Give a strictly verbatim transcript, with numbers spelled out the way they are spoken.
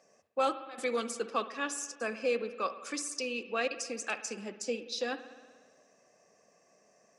Welcome everyone to the podcast. So here we've got Christy Waite, who's acting head teacher.